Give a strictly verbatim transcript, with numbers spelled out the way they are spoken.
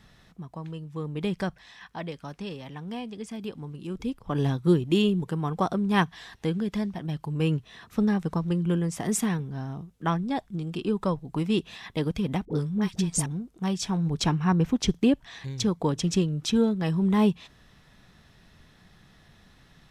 mà Quang Minh vừa mới đề cập, để có thể lắng nghe những cái giai điệu mà mình yêu thích hoặc là gửi đi một cái món quà âm nhạc tới người thân bạn bè của mình. Phương Nga với Quang Minh luôn luôn sẵn sàng đón nhận những cái yêu cầu của quý vị để có thể đáp ứng ngay trên sóng, ngay trong một trăm hai mươi phút trực tiếp ừ. chiều của chương trình trưa ngày hôm nay.